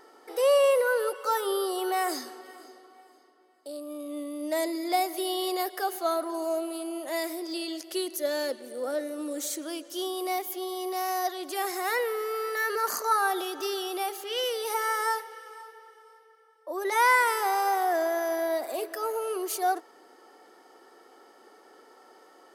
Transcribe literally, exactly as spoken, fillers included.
دين القيمة إن الذين كفروا من أهل الكتاب والمشركين في نار جهنم خالدين فيها أولئك هم شر